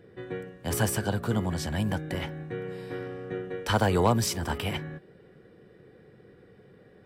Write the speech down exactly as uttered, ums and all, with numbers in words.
優しさから来るものじゃないんだって。ただ弱虫なだけ。